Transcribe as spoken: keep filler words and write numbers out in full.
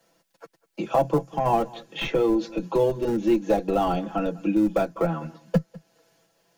The upper part shows a golden zigzag line on a blue background.